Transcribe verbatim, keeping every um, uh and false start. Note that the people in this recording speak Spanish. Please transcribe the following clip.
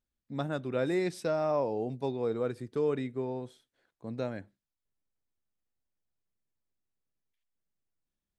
¿Más naturaleza o un poco de lugares históricos? Contame.